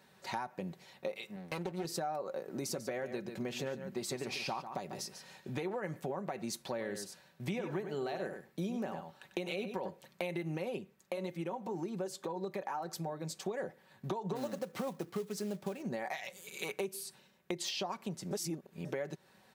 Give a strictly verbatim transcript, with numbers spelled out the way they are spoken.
happened. Mm. N W S L, Lisa, Lisa Baird, the, the, the commissioner, commissioner, they say they're shocked by this. this. They were informed by these players via, via written letter, email, in April and in May. And if you don't believe us, go look at Alex Morgan's Twitter. Go go mm. look at the proof. The proof is in the pudding there. It's it's shocking to me. See, Baird,